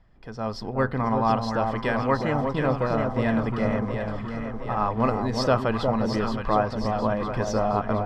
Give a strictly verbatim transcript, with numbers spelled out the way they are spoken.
because I was working on a lot of stuff again, working on, you know, the, the end of the game. Uh, one of the stuff I just wanted to be a surprise when you play, because uh,